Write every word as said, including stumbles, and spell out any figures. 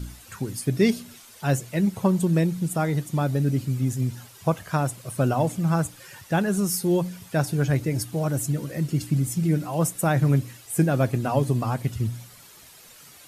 Tools. Für dich als Endkonsumenten, sage ich jetzt mal, wenn du dich in diesem Podcast verlaufen hast, dann ist es so, dass du wahrscheinlich denkst, boah, das sind ja unendlich viele Siegel und Auszeichnungen, sind aber genauso Marketing